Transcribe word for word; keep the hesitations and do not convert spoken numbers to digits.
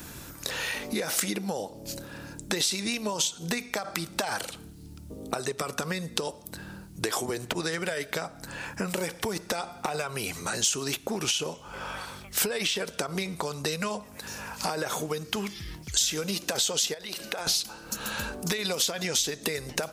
y afirmó: decidimos decapitar al Departamento de Juventud Hebraica en respuesta a la misma. En su discurso, Fleischer también condenó a la juventud sionistas socialistas de los años setenta